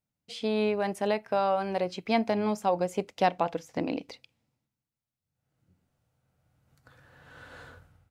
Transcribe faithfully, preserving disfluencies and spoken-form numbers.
Și înțeleg că în recipiente nu s-au găsit chiar patru sute de mililitri.